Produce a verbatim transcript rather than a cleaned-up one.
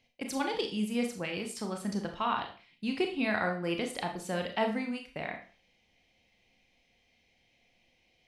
It's one of the easiest ways to listen to the pod. You can hear our latest episode every week there.